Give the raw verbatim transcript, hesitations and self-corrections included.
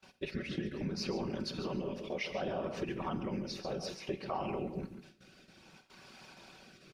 Ich möchte die Kommission, insbesondere Frau Schreyer, für die Behandlung des Falls Flekar loben.